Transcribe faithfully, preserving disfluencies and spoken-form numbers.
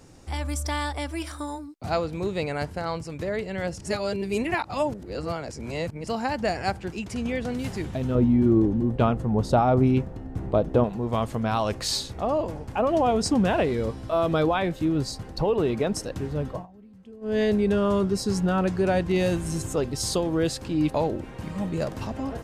Every style, every home. I was moving and I found some very interesting. Oh, I still had that after eighteen years on YouTube. I know you moved on from Wasabi, but don't move on from Alex. Oh, I don't know why I was so mad at you. Uh, my wife, she was totally against it. She was like, oh, what are you doing? You know, this is not a good idea. This is like, it's so risky. Oh, you gonna be a papa?